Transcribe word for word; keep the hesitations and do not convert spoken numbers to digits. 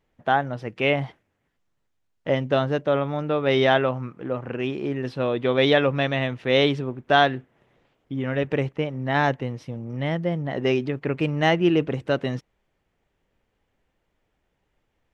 tal, no sé qué. Entonces todo el mundo veía los, los reels o yo veía los memes en Facebook, tal. Y yo no le presté nada atención, nada, nada. Yo creo que nadie le prestó atención.